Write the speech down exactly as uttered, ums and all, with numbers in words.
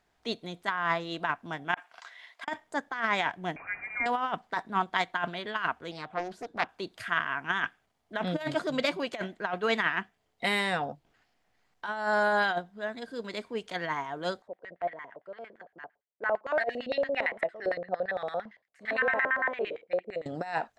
ติดในใจแบบเหมือนแบบ ถ้าจะตายอะ เหมือน เรียกว่าแบบ ต นอนตายตาไม่หลับ อะไรเงี้ย เพราะรู้สึกแบบติดค้างอะ แล้อวเพื่อนก็คือไม่ได้ืม คุยกันแล้วด้วยนะ อ้าว เออ เพื่อนก็คือไม่ได้คุยกันแล้ว เลิกคบกันไปแล้ว ก็เลยแบบ แบบ เราก็ เรายิ่งอยากจะคืนเขาเนาะ ใชไม่อยากจะ ่ ไปถึงแบบ